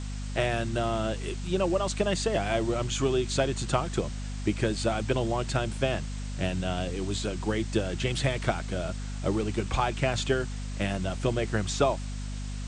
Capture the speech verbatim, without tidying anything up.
And, uh, it, you know, what else can I say? I, I'm just really excited to talk to him because I've been a longtime fan. And uh, it was a great uh, James Hancock, uh, a really good podcaster and uh, filmmaker himself.